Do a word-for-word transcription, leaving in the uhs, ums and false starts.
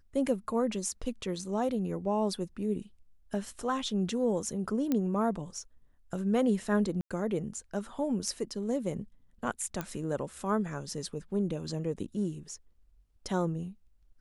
Think of gorgeous pictures lighting your walls with beauty, of flashing jewels and gleaming marbles, of many fountained gardens, of homes fit to live in, not stuffy little farmhouses with windows under the eaves. Tell me,